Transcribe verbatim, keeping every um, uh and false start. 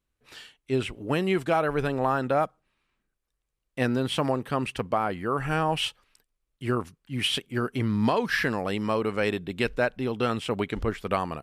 is when you've got everything lined up and then someone comes to buy your house, you're you, you're emotionally motivated to get that deal done so we can push the domino.